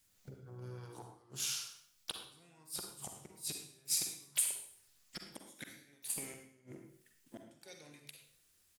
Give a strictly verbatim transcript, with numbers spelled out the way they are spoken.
Euh, je- ça, franchement, c'est, c'est- je pense que c'est notre, en tout cas dans les